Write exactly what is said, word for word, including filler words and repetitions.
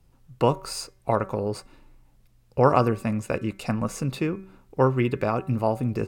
books, articles, or other things that you can listen to or read about involving